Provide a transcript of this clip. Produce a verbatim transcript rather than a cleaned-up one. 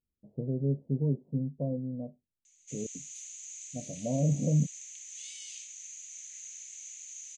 それですごい心配になって、なんか周りの